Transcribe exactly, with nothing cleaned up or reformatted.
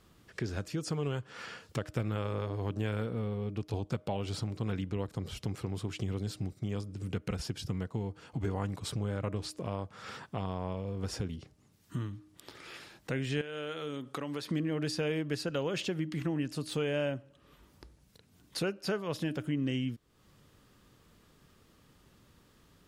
Chris Hadfield se jmenuje, tak ten hodně do toho tepal, že se mu to nelíbilo, jak tam v tom filmu jsou všichni hrozně smutní a v depresi, přitom jako objevování kosmu je radost a, a veselí. Hmm. Takže krom Vesmírné Odyseje by se dalo ještě vypíchnout něco, co je co je, co je vlastně takový nej